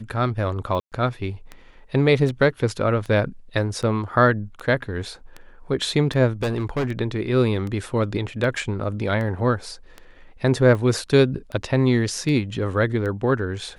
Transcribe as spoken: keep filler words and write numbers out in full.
compound called coffee, and made his breakfast out of that and some hard crackers, which seem to have been imported into Ilium before the introduction of the iron horse, and to have withstood a ten years' siege of regular boarders